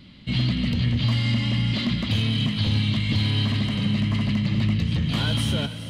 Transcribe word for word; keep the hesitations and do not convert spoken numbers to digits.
That's uh